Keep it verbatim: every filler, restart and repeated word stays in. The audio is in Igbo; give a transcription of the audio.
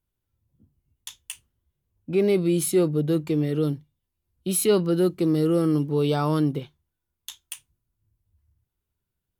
Gịnị bụ isi obodo Cameroon? Isi obodo Cameroon bụ Yaounde.